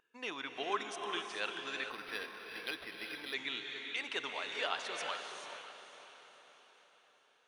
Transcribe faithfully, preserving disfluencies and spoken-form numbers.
എന്നെ ഒരു ബോർഡിംഗ് സ്കൂളിൽ ചേർക്കുന്നതിനെ കുറിച്ച് നിങ്ങൾ ചിന്തിക്കുന്നില്ലെങ്കിൽ എനിക്കത് വലിയ ആശ്വാസമായി.